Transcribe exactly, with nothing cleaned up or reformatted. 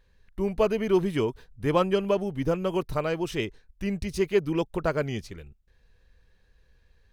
টুম্পা দেবীর অভিযোগ, দেবাঞ্জনবাবু বিধাননগর থানায় বসে তিনটি চেকে দু লক্ষ টাকা নিয়েছিলেন।